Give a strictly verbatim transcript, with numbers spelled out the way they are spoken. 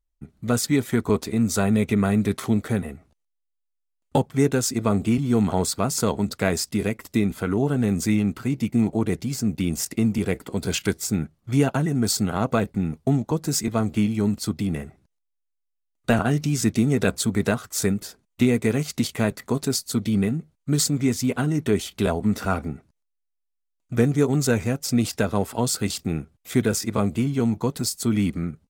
was wir für Gott in seiner Gemeinde tun können. Ob wir das Evangelium aus Wasser und Geist direkt den verlorenen Seelen predigen oder diesen Dienst indirekt unterstützen, wir alle müssen arbeiten, um Gottes Evangelium zu dienen. Da all diese Dinge dazu gedacht sind, der Gerechtigkeit Gottes zu dienen, müssen wir sie alle durch Glauben tragen. Wenn wir unser Herz nicht darauf ausrichten, für das Evangelium Gottes zu leben,